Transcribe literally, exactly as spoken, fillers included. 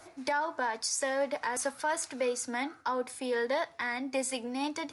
Daubach served as a first baseman, outfielder, and designated